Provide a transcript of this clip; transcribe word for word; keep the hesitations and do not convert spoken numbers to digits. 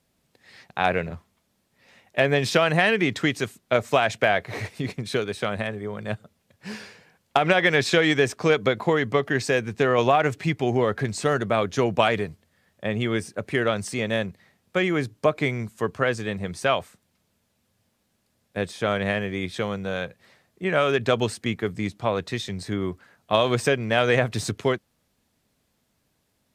I don't know. And then Sean Hannity tweets a, a flashback. You can show the Sean Hannity one now. I'm not going to show you this clip, but Cory Booker said that there are a lot of people who are concerned about Joe Biden. And he was appeared on C N N, but he was bucking for president himself. That's Sean Hannity showing the, you know, the doublespeak of these politicians who all of a sudden now they have to support